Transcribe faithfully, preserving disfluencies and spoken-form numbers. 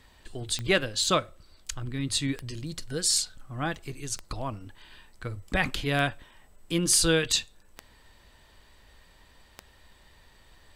altogether. So I'm going to delete this. All right, it is gone. Go back here, insert,